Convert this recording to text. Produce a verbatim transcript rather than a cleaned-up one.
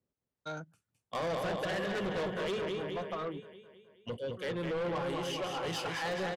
اه اه فانت هل احنا متوقعين متوقعين ان هو هيشرح هيشرح حاجه